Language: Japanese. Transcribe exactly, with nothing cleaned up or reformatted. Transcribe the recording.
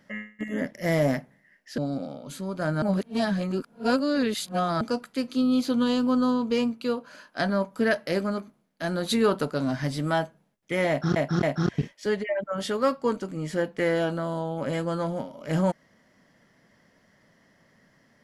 ええ、そう、そうだな。もう、いや、ガグしな、本格的にその英語の勉強、あの、クラ、英語の、あの、授業とかが始まって、あ、あ、はい。それで、あの、小学校の時にそうやって、あの、英語の絵本